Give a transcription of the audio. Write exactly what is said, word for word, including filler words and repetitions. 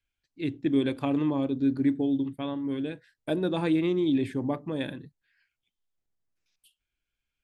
etti böyle, karnım ağrıdı, grip oldum falan böyle. Ben de daha yeni yeni iyileşiyorum, bakma yani.